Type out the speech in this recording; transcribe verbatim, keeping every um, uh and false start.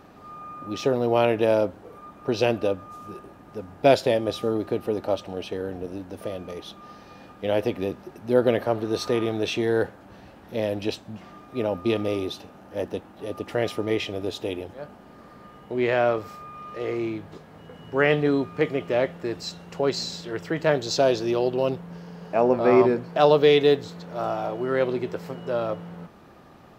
We certainly wanted to present the, the best atmosphere we could for the customers here and the, the fan base. You know, I think that they're going to come to the stadium this year and just, you know, be amazed at the at the transformation of this stadium. Yeah. We have a brand new picnic deck that's twice or three times the size of the old one. Elevated. Um, elevated. Uh, we were able to get the the